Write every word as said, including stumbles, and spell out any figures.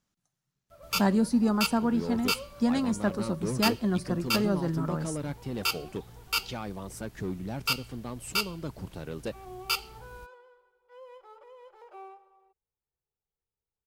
Varios idiomas aborígenes tienen estatus oficial en los territorios del noroeste. İki hayvansa köylüler tarafından son anda kurtarıldı.